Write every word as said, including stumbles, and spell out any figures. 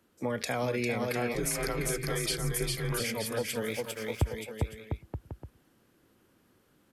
mortality, mortality and concentration, concentration, concentration, concentration.